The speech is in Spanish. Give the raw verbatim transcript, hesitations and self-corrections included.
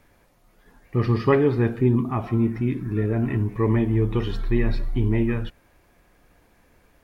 Los usuarios de Film Affinity le dan en promedio dos estrellas y media.